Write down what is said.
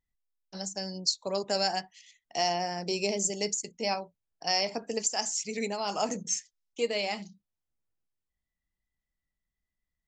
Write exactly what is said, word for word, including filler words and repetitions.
مثلا شوكولاته بقى. آه بيجهز اللبس بتاعه. آه يحط اللبس على السرير وينام على الارض كده يعني.